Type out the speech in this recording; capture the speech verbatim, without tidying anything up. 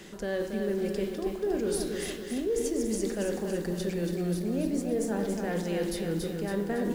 Bir memlekette okuyoruz. Niye siz bizi karakola götürüyordunuz? Niye biz nezaretlerde yatıyorduk? Yani ben